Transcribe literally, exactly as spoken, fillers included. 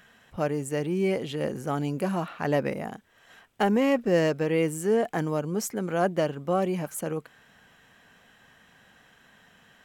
پارێزەری ژ زانینگەها حەلەبەیە. ئەمێ بە بەڕێز ئەنوەر مسلم را دەرباری هەفسەرۆک